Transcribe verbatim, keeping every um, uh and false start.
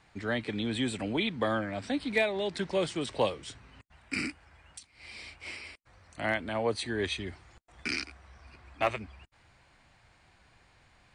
drinking. He was using a weed burner, and I think he got a little too close to his clothes. All right, now what's your issue? Nothing.